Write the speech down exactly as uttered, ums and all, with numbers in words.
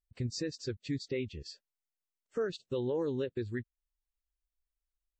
consists of two stages. First, the lower lip is re